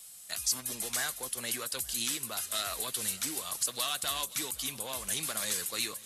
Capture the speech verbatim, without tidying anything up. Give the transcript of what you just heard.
Kwa sababu ngoma yako watu wanaijua, hata ukiimba uh, watu wanaijua, kwa sababu hata wao pia ukiimba wao wanaimba na wewe. Kwa hiyo